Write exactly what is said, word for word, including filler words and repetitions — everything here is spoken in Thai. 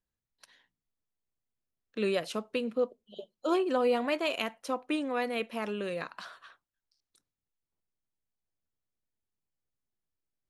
หรืออยากช้อปปิ้งเพิ่มเติมเอ้ยเรายังไม่ได้แอดช้อปปิ้งไว้ในแพลนเลยอ่ะ